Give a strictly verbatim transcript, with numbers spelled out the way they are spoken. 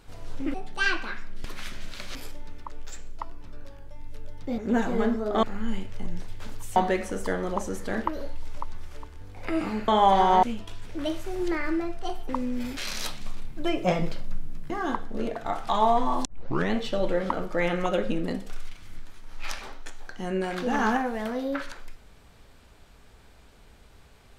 Dada. That one. All right. And all big sister and little sister. Aww. This is Mama. This is the end. Yeah, we are all grandchildren of Grandmother Human. And then that. Yeah, really?